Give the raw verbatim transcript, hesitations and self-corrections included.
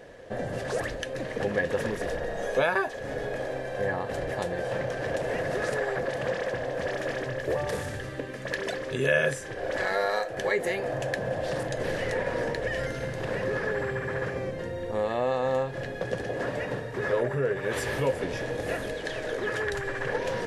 Moment, das muss ich. Ah! Ja, kann ich. Yes! Uh, waiting! Uh. Okay, jetzt klopf ich.